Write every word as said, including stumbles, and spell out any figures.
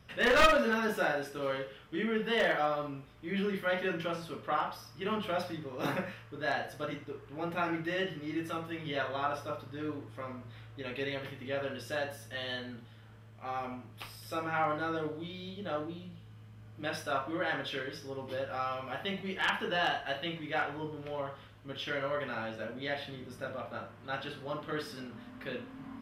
There's always another side of the story. We were there. Um, usually Frankie doesn't trust us with props. He don't trust people with that. But he, the one time he did, he needed something. He had a lot of stuff to do from, you know, getting everything together in the sets. And um, somehow or another, we, you know, we messed up. We were amateurs a little bit. Um, I think we, after that, I think we got a little bit more mature and organized. That we actually need to step up. Not, not just one person could